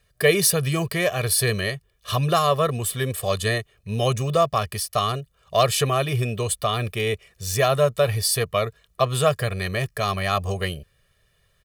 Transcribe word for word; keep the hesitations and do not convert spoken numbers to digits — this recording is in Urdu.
کئی صدیوں کے عرصے میں، حملہ آور مسلم فوجیں موجودہ پاکستان اور شمالی ہندوستان کے زیادہ تر حصے پر قبضہ کرنے میں کامیاب ہو گئیں۔